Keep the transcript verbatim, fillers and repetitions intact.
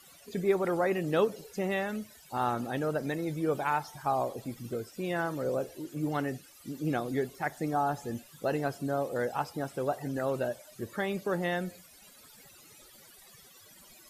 to be able to write a note to him. Um, I know that many of you have asked how if you could go see him, or let, you wanted, you know, you're texting us and letting us know, or asking us to let him know that you're praying for him.